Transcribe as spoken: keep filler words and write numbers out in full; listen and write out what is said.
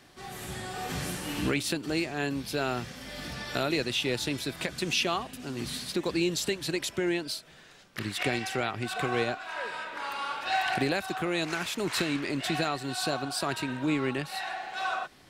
recently and uh, earlier this year seems to have kept him sharp, and he's still got the instincts and experience that he's gained throughout his career. But he left the Korean national team in two thousand seven, citing weariness.